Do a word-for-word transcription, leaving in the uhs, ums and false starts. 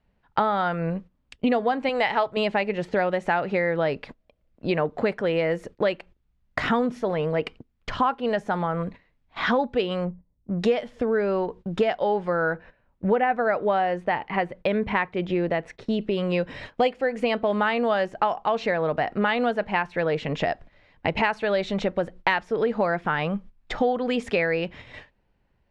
Um, you know, one thing that helped me, if I could just throw this out here, like, you know, quickly, is like counseling, like talking to someone, helping get through, get over whatever it was that has impacted you, that's keeping you. Like, for example, mine was, I'll, I'll share a little bit. Mine was a past relationship. My past relationship was absolutely horrifying, totally scary.